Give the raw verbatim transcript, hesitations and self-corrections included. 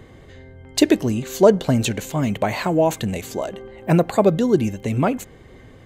Typically, floodplains are defined by how often they flood, and the probability that they might